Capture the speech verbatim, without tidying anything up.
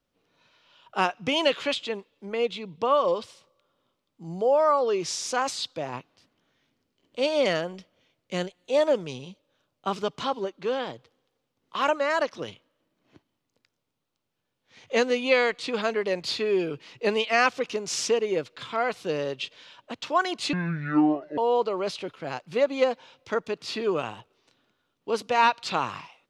Uh, being a Christian made you both morally suspect and an enemy of the public good, automatically. In the year two hundred two, in the African city of Carthage, a twenty-two-year-old aristocrat, Vibia Perpetua, was baptized.